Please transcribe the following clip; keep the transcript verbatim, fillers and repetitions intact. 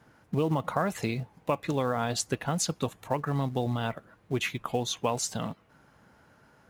Will McCarthy popularized the concept of programmable matter, which he calls Wellstone.